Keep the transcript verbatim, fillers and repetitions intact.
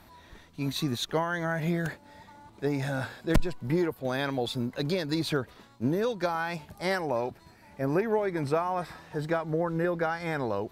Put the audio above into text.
You can see the scarring right here. They, uh, they're just beautiful animals. And again, these are nilgai antelope. And Leroy Gonzalez has got more nilgai antelope